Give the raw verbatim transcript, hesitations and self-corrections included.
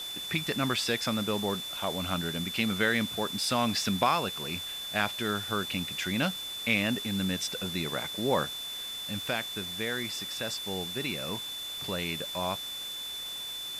It peaked at number six on the Billboard Hot one hundred and became a very important song symbolically after Hurricane Katrina and in the midst of the Iraq War. In fact, the very successful video played off